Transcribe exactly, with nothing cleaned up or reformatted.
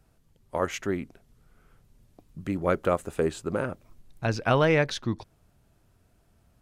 our street be wiped off the face of the map. As L A X grew